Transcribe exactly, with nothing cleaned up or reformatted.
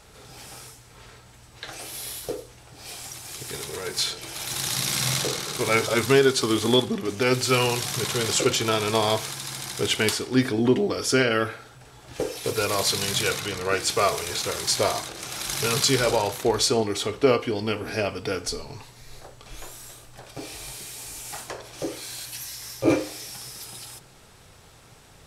Get it right. But I, I've made it so there's a little bit of a dead zone between the switching on and off, which makes it leak a little less air, but that also means you have to be in the right spot when you start and stop. And once you have all four cylinders hooked up, you'll never have a dead zone.